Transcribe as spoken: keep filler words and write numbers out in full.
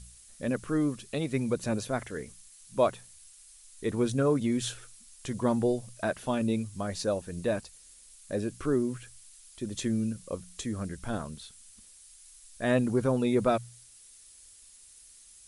and it proved anything but satisfactory. But it was no use to grumble at finding myself in debt, as it proved to the tune of two hundred pounds, and with only about